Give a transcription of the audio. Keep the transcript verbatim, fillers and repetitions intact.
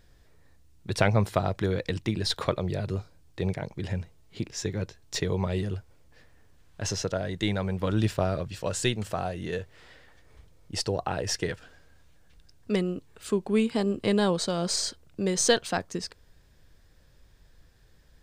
Ved tanke om far blev jeg aldeles kold om hjertet. Denne gang ville han helt sikkert tæve mig ihjel. Altså, så der er ideen om en voldelig far, og vi får også set en far i, uh, i stor ejerskab. Men Fugui, han ender jo så også med selv faktisk